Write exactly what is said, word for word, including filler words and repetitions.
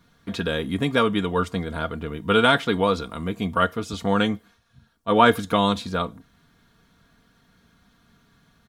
today. You think that would be the worst thing that happened to me, but it actually wasn't. I'm making breakfast this morning. My wife is gone. She's out